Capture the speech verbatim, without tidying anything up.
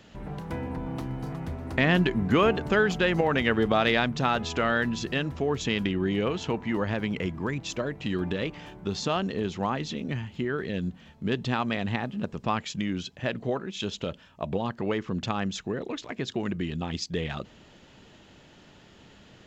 And good Thursday morning, everybody. I'm Todd Starnes in for Sandy Rios. Hope you are having a great start to your day. The sun is rising here in Midtown Manhattan at the Fox News headquarters, just a, a block away from Times Square. It looks like it's going to be a nice day out.